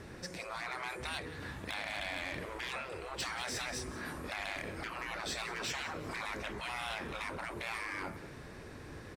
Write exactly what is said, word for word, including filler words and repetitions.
que indudablemente eh, ven muchas veces eh, una velocidad mayor a la que puede la propia